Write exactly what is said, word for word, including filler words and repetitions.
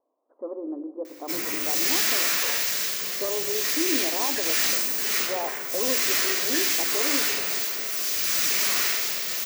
все время где-то кому-то недовнятого, то разреши мне радоваться за русских людей, которые